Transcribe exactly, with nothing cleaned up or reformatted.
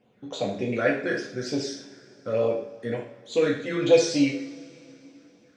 something like this. This is, uh, you know, so it, you'll just see